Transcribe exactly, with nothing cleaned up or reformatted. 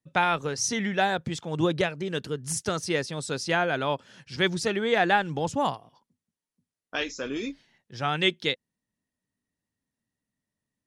par cellulaire puisqu'on doit garder notre distanciation sociale. Alors, je vais vous saluer. Alan, bonsoir. Hey, salut. Jean-Nic.